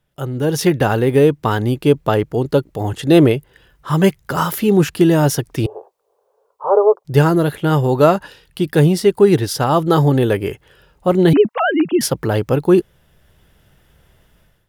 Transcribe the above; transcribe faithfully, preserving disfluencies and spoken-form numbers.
अंदर से डाले गए पानी के पाइपों तक पहुँचने में हमें काफी मुश्किलें आ सकती हैं। हर वक्त ध्यान रखना होगा कि कहीं से कोई रिसाव न होने लगे और नहीं पानी की सप्लाई पर कोई